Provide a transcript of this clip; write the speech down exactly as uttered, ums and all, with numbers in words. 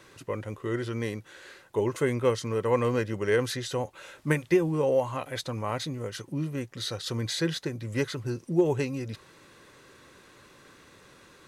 Bond, han kørte sådan en Goldfinger og sådan noget. Der var noget med et jubilæum sidste år. Men derudover har Aston Martin jo altså udviklet sig som en selvstændig virksomhed, uafhængig af de